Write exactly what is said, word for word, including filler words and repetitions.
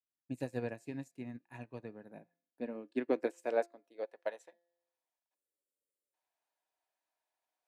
Mis aseveraciones tienen algo de verdad, pero quiero contrastarlas contigo, ¿te parece?